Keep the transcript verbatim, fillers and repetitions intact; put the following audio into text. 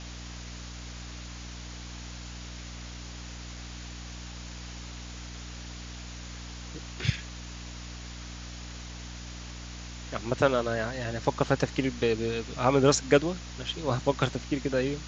عامة انا يعني افكر فيها تفكير ب... ب... هعمل دراسة جدوى ماشي، وهفكر تفكير كده ايه